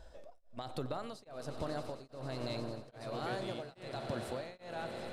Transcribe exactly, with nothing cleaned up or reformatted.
masturbándose y a veces ponía fotitos en, en traje de baño con las tetas por fuera.